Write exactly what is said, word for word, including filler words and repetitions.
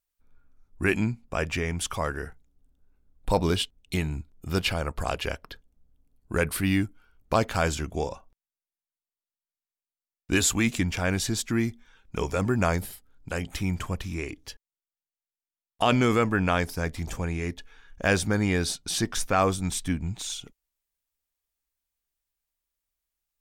Written by James Carter. Published in The China Project. Read for you by Kaiser Guo. This week in China's history, November ninth, nineteen twenty-eight. On November ninth, nineteen twenty-eight, as many as six thousand students